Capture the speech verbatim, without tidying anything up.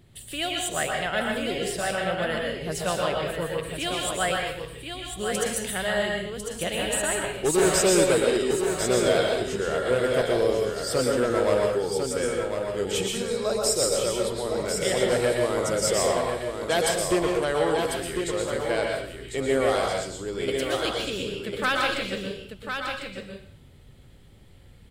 feels like, now I'm new, so I don't know what it has felt like before, but it feels like Lewiston is kind of getting excited. Well, they're excited about you. I know that for sure. I read a couple of Sun Journal articles saying she really likes that. That was one, that, one of the headlines I saw. That's been a priority for you, so I think that, in their eyes, is really... It's really key. The project of the... The project of the